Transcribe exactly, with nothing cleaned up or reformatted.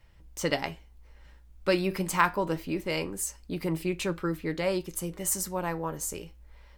today. But you can tackle the few things. You can future-proof your day. You could say, this is what I want to see.